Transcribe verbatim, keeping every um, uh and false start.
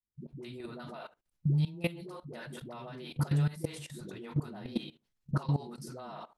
っていう、なんか人間にとってはちょっとあまり過剰に摂取すると良くない化合物が